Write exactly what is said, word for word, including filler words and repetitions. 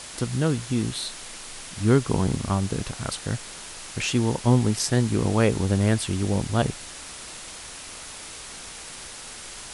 It's of no use you're going on there to ask her, for she will only send you away with an answer you won't like.